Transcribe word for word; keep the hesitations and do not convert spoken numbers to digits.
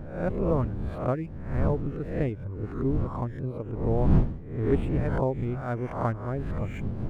Alone, study, help is safe and will prove the contents of the door in which he had told me I would find my discussion.